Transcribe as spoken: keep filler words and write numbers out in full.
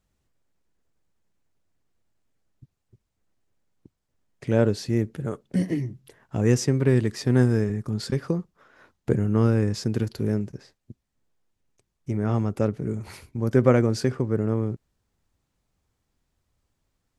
Claro, sí, pero había siempre elecciones de consejo, pero no de centro de estudiantes. Y me vas a matar, pero voté para consejo, pero no.